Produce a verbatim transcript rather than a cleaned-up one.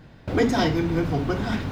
ไม่จ่ายเงินเดือนผมก็ได้